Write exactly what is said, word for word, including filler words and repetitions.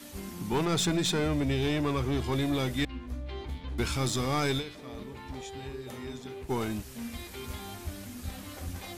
בואו נעשה ניסיון ונראה אם אנחנו יכולים להגיע בחזרה אליך, אלוף משנה אליעזר כהן.